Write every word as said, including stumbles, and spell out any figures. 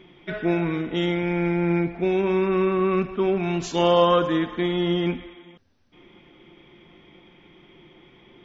إن كنتم صادقين.